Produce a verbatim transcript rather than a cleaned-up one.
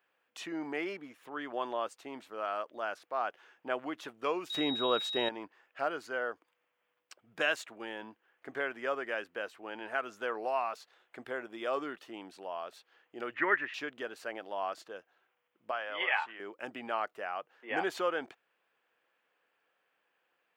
two, maybe three one-loss teams for that last spot. Now, which of those teams are left standing? How does their best win compare to the other guy's best win, and how does their loss compare to the other team's loss? You know, Georgia should get a second loss to by L S U yeah. and be knocked out. Yeah. Minnesota and